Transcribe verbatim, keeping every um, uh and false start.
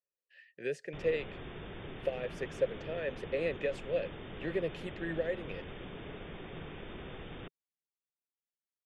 This can take five, six, seven times, and guess what? You're gonna keep rewriting it.